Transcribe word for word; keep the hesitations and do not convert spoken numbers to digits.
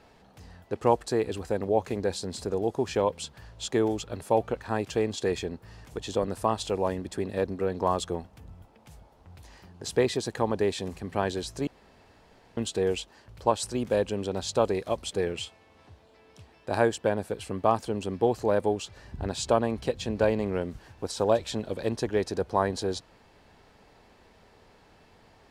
The property is within walking distance to the local shops, schools and Falkirk High train station, which is on the faster line between Edinburgh and Glasgow. The spacious accommodation comprises three downstairs plus three bedrooms and a study upstairs. The house benefits from bathrooms on both levels and a stunning kitchen dining room with selection of integrated appliances.